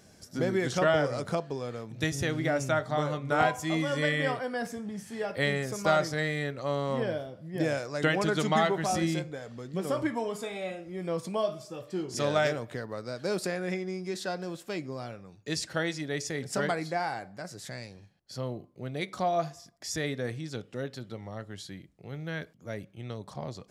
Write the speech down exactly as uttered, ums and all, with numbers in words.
maybe a couple, a couple of them. They said we gotta start calling but, them Nazis but, maybe and, on M S N B C, I think and somebody, start saying um, yeah, yeah, yeah like threat one to or two democracy. People probably said that, but, but some people were saying you know some other stuff too. So yeah, like they don't care about that. They were saying that he didn't get shot and it was fake lining them. It's crazy. They say somebody died. That's a shame. So when they call say that he's a threat to democracy, wouldn't that like you know cause a